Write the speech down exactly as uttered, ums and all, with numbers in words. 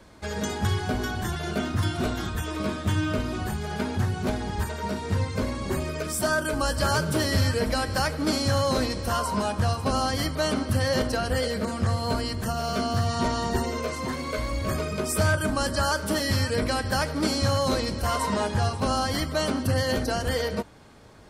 sir मजा their गटक मियोई था स्माटवाई बंथे चरे गुनोई था सर मजा थीर गटक मियोई था स्माटवाई बंथे चरे